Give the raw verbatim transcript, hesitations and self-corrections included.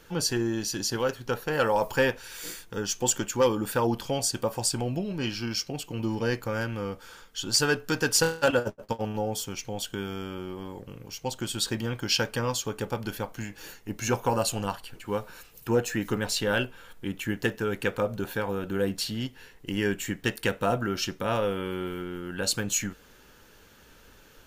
C'est, c'est, c'est vrai, tout à fait. Alors après, euh, je pense que tu vois, le faire à outrance, c'est pas forcément bon, mais je, je pense qu'on devrait quand même. Euh, ça va être peut-être ça la tendance. Je pense que, euh, je pense que ce serait bien que chacun soit capable de faire plus et plusieurs cordes à son arc. Tu vois, toi, tu es commercial et tu es peut-être capable de faire de l'I T et euh, tu es peut-être capable, je sais pas, euh, la semaine suivante.